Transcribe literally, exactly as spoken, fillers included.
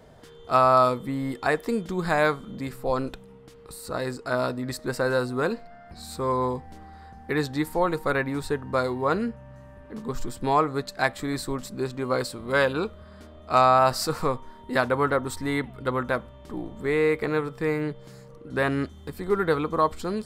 Uh, we I think do have the font size, uh, the display size as well. So it is default. If I reduce it by one, it goes to small, which actually suits this device well. Uh, so yeah, double tap to sleep, double tap to wake and everything. Then if you go to developer options,